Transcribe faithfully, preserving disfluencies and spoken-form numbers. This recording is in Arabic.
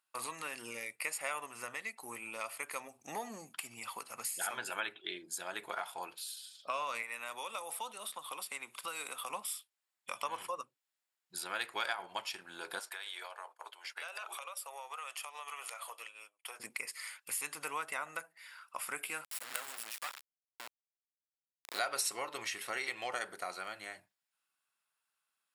اظن الكاس هياخده من الزمالك، والافريقيا مم- ممكن ياخدها يا بس عم صعب. الزمالك ايه؟ الزمالك واقع خالص. اه يعني انا بقول لك هو فاضي اصلا خلاص، يعني ابتدى خلاص، يعتبر مم. فاضي. الزمالك واقع، وماتش الكاس جاي يقرب برضه، مش بعيد لا لا قوي. خلاص، هو بيراميدز ان شاء الله بيراميدز هياخد بطولة الكاس. بس انت دلوقتي عندك افريقيا سان داونز مش واحد. لا بس برضه مش الفريق المرعب بتاع زمان يعني.